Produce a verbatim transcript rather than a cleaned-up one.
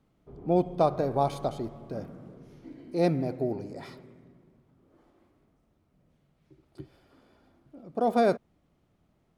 Mutta te vastasitte, emme kulje. Profeetta